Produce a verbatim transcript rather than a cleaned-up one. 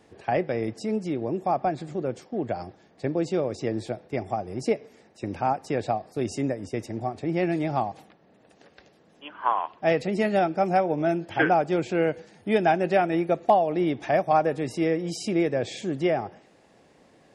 台北经济文化办事处的处长陈伯秀先生电话连线，请他介绍最新的一些情况。陈先生您好。你好。哎，陈先生，刚才我们谈到就是越南的这样的一个暴力排华的这些一系列的事件啊，